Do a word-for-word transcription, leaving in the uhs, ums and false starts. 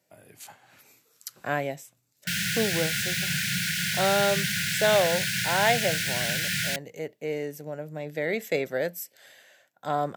Five. Ah, yes. Who will? Um, so I have one, and it is one of my very favorites. Um,